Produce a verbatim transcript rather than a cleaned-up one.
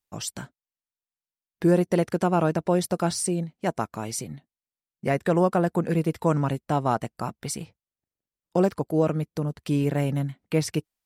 osta. Pyöritteletkö tavaroita poistokassiin ja takaisin? Jäitkö luokalle, kun yritit konmarittaa vaatekaappisi? Oletko kuormittunut, kiireinen, keskittynyt